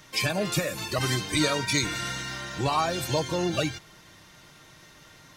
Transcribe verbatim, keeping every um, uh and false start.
Channel ten W P L G. Live, local, late.